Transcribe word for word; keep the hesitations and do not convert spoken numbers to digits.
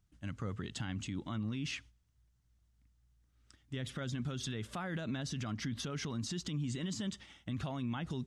an appropriate time to unleash. The ex-president posted a fired-up message on Truth Social insisting he's innocent and calling Michael